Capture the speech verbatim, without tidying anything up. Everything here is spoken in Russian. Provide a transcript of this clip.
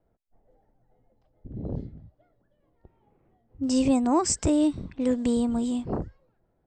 девяностые любимые.